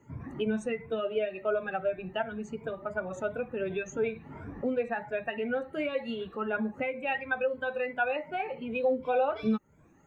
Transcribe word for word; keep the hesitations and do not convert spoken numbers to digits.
y no sé todavía de qué color me la voy a pintar, no sé si esto os pasa a vosotros, pero yo soy un desastre. Hasta que no estoy allí con la mujer ya que me ha preguntado treinta veces y digo un color, no.